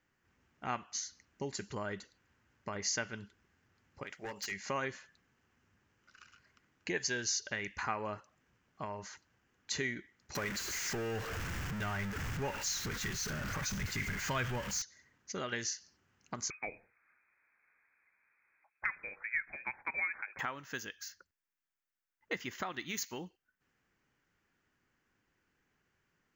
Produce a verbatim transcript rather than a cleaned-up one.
amps multiplied by seven point one two five gives us a power of two point four nine watts, which is uh, approximately two point five watts. So that is answer. Cowan Physics. If you found it useful,